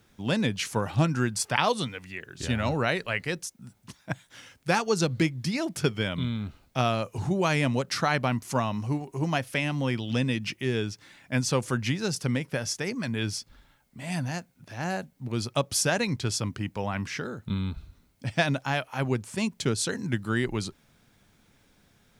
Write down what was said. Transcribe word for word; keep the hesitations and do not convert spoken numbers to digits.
lineage for hundreds, thousands of years, yeah. you know, right? Like it's that was a big deal to them. Mm. Uh, who I am, what tribe I'm from, who who my family lineage is. And so for Jesus to make that statement is, man, that that was upsetting to some people, I'm sure. Mm. And I, I would think to a certain degree it was